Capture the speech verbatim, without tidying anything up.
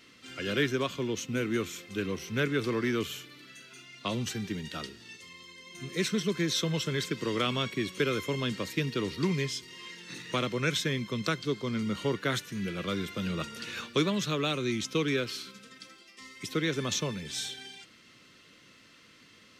Hallaréis debajo los nervios de los nervios doloridos a un sentimental. Eso es lo que somos en este programa que espera de forma impaciente los lunes para ponerse en contacto con el mejor casting de la radio española. Hoy vamos a hablar de historias, historias de masones.